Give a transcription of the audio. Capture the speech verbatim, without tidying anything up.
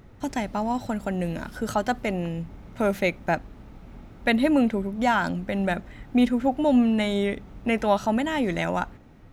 เข้าใจป่ะว่าคนคนหนึ่งอ่ะคือเขาจะเป็น perfect แบบเป็นให้มึงทุกๆอย่างเป็นแบบมีทุกๆมุมในในตัวเขาไม่ได้อยู่แล้วอ่ะ